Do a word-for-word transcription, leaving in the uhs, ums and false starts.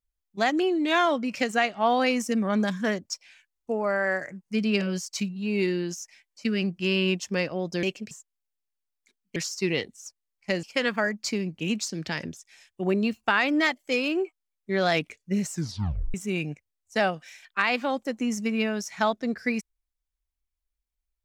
let me know, because I always am on the hunt for videos to use to engage my older they can be their students, because it's kind of hard to engage sometimes. But when you find that thing, you're like, this is amazing. So I hope that these videos help increase